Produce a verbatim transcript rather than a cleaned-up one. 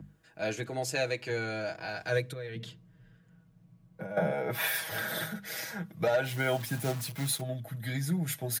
Euh, je vais commencer avec, euh, avec toi, Eric. Euh... bah, je vais empiéter un petit peu sur mon coup de grisou. Je pense